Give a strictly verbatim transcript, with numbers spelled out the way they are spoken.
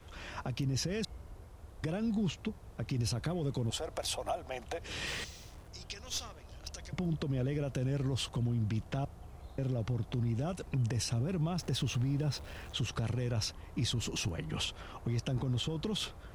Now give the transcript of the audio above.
a quienes es gran gusto, a quienes acabo de conocer personalmente y que no saben hasta qué punto me alegra tenerlos como invitados, tener la oportunidad de saber más de sus vidas, sus carreras y sus sueños. Hoy están con nosotros